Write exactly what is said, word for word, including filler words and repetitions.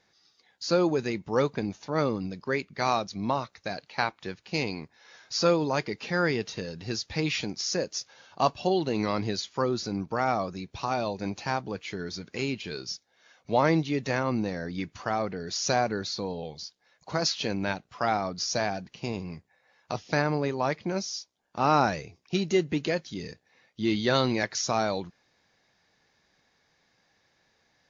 So with a broken throne the great gods mock that captive king; so like a Caryatid his patience sits, upholding on his frozen brow the piled entablatures of ages. Wind ye down there, ye prouder, sadder souls; question that proud, sad king. A family likeness? Aye, he did beget ye, ye young exiled